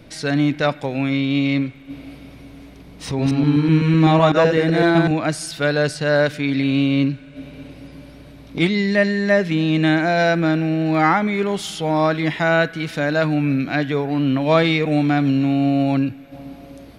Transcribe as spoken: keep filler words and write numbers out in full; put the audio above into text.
أحسن تقويم ثم رددناه أسفل سافلين إلا الذين آمنوا وعملوا الصالحات فلهم أجر غير ممنون